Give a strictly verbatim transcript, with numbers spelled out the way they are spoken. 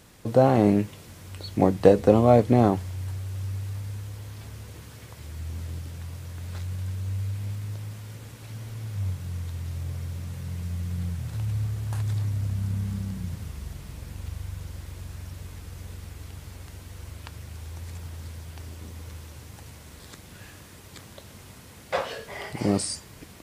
Dying. It's more dead than alive now. Yes.